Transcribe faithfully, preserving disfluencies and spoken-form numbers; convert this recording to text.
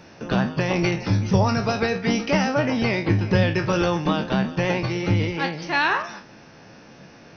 काटेंगे फोन पर बेबी क्या बड़ी है कि तुझे डिप्लोमा काटेंगे। अच्छा